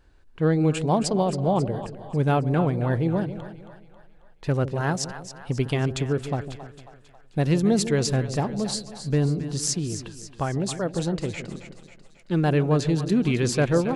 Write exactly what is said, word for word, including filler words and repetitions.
during which Launcelot wandered without knowing where he went, till at last he began to reflect that his mistress had doubtless been deceived by misrepresentation, and that it was his duty to set her right.